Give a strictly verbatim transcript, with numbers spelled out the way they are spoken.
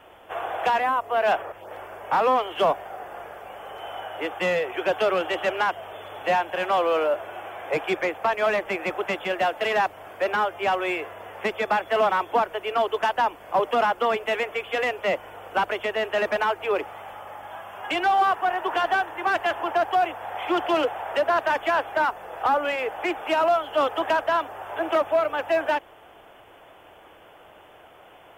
care apără. Alonso este jucătorul desemnat de antrenorul echipei spaniole să execute cel de-al treilea penalti al lui F C Barcelona. În poartă din nou Ducadam, autor a două intervenții excelente la precedentele penaltiuri. Din nou apără Ducadam, stimați ascultători, șutul de data aceasta a lui Pizzi Alonso. Ducadam într-o formă senzațională.